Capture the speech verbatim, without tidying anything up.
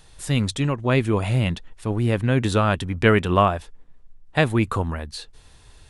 things, do not wave your hand, for we have no desire to be buried alive. Have we, comrades?